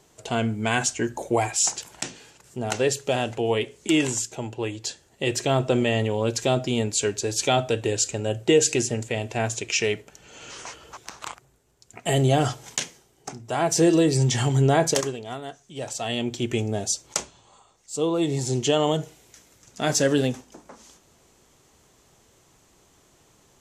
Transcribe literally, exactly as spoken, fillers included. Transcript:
Time Master Quest. Now this bad boy is complete. It's got the manual, it's got the inserts, it's got the disc, and the disc is in fantastic shape. And yeah, that's it, ladies and gentlemen. That's everything on it. Yes, I am keeping this. So, ladies and gentlemen, that's everything.